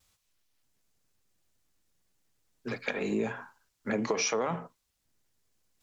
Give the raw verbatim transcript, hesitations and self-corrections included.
زكريا مات جوه الشجرة.